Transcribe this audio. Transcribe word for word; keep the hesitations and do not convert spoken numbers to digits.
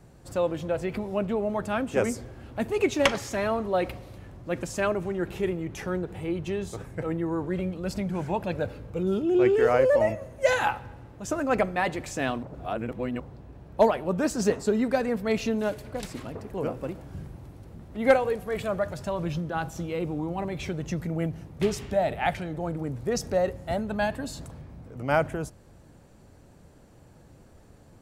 television dot t v. Can we want to do it one more time? Should yes. we? I think it should have a sound like, like the sound of when you're a kid and you turn the pages when you were reading, listening to a book, like the. Like your iPhone. Yeah, something like a magic sound. I don't know. Well, you know. All right. Well, this is it. So you've got the information. Uh, grab a seat, Mike. Take a load off, buddy. You got all the information on breakfast television dot c a, but we want to make sure that you can win this bed. Actually, you're going to win this bed and the mattress. The mattress.